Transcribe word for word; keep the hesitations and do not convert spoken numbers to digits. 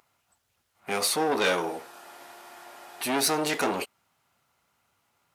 いやそうだよ。じゅうさんじかんの